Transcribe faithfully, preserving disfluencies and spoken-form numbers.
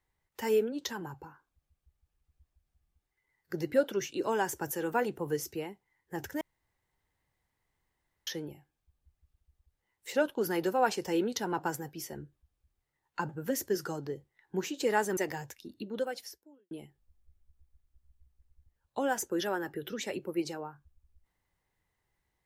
Tajemnicza mapa. Gdy Piotruś i Ola spacerowali po wyspie, natknęli na skrzynię. W środku znajdowała się tajemnicza mapa z napisem: aby wyspy zgody, musicie razem zagadki i budować wspólnie. Ola spojrzała na Piotrusia i powiedziała: